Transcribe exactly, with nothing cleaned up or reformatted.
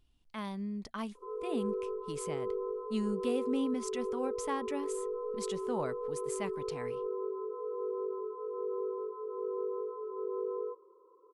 And I think, he said, you gave me Mister Thorpe's address? Mister Thorpe was the secretary.